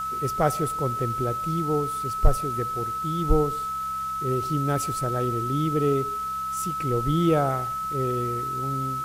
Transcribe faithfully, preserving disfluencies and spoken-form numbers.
espacios contemplativos, espacios deportivos, eh, gimnasios al aire libre, ciclovía, eh, un